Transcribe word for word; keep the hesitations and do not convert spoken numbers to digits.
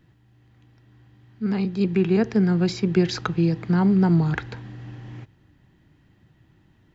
найди билеты новосибирск вьетнам на март